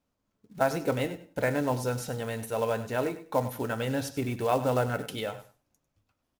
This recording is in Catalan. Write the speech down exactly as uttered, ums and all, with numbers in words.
Bàsicament, prenen els ensenyaments de l'Evangeli com fonament espiritual de l'anarquia.